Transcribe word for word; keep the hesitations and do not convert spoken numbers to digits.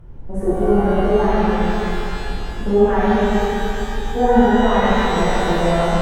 หนังสือพิมพ์วันนี้วันรู้ไหมเรื่องนี้วัน